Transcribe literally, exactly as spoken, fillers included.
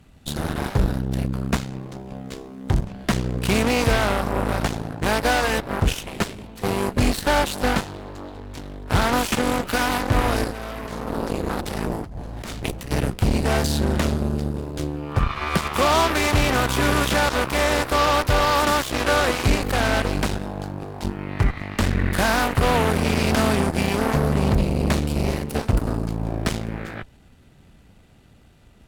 君がほら流れ星手指さしたあの瞬間の笑顔を今でも見てる気がする。コンビニの駐車場蛍光灯の白い光缶コーヒーの指折りに消えてく。